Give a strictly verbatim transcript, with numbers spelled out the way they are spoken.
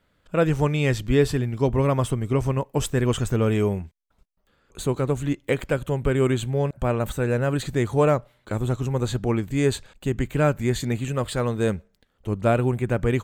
Ραδιοφωνία ες μπι ες, ελληνικό πρόγραμμα, στο μικρόφωνο ο Στέργος Καστελωρίου. Στο κατόφλι έκτακτων περιορισμών παρααυστραλιανά βρίσκεται η χώρα, καθώς τα κρούσματα σε πολιτείες και επικράτειες συνεχίζουν να αυξάνονται. Το Ντάργουν και τα περί